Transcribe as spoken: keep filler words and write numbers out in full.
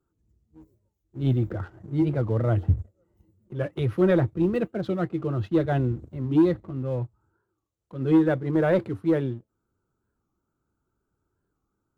Lírica, Lírica Corral. Y la, y fue una de las primeras personas que conocí acá en, en Miguel cuando, cuando vine la primera vez que fui al,